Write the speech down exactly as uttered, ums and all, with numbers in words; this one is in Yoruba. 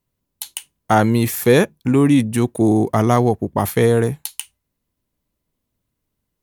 Àmì ìfẹ́ lórí ìjókòó aláwọ̀ pupa fẹ́ẹ́rẹ́.